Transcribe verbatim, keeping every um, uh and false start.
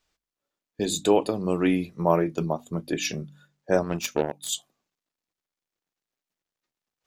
His daughter Marie married the mathematician Hermann Schwarz.